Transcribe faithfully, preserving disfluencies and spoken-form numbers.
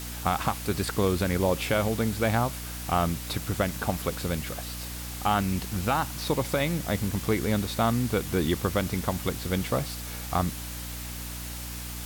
uh, have to disclose any large shareholdings they have um, to prevent conflicts of interest. And that sort of thing, I can completely understand that, that you're preventing conflicts of interest. Um,